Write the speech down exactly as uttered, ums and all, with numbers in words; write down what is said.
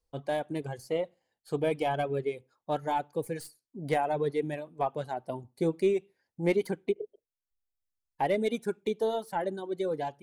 होता है अपने घर से सुबह ग्यारह बजे और रात को फिर ग्यारह बजे मैं वापस आता हूँ, क्योंकि मेरी छुट्टी अरे मेरी छुट्टी तो साढ़े नौ बजे हो जाती